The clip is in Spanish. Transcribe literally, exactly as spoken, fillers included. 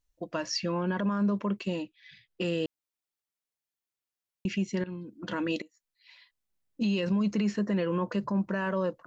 preocupación, Armando, porque eh, es difícil, Ramírez. Y es muy triste tener uno que comprar o de